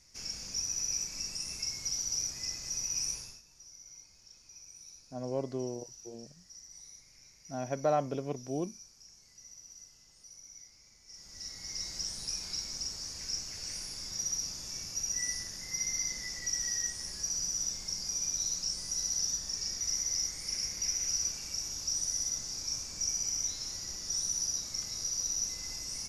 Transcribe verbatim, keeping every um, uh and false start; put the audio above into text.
انا برضو انا بحب العب بليفربول.